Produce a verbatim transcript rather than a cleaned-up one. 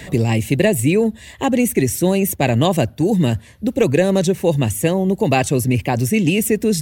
Life Brasil abre inscrições para a nova turma do Programa de Formação no Combate aos Mercados Ilícitos